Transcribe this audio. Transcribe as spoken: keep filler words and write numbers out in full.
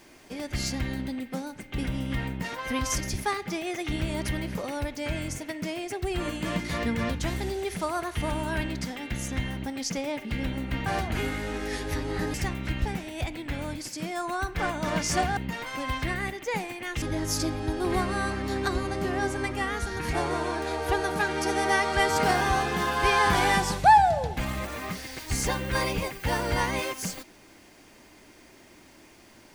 Hear the sound and you bump the beat. three sixty-five days a year, twenty-four a day, seven days a week. Now when you're driving in your four by four and you turn this up on your stereo, finally stop you play and you know you still want more. So with a night a day, now see that standing on the wall, all the girls and the guys on the floor, from the front to the back, let's go. Feel this, woo! Somebody hit the lights.